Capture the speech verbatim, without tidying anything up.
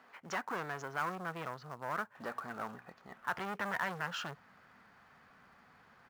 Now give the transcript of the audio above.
Ďakujeme za zaujímavý rozhovor. Ďakujem veľmi pekne. A privítame aj naše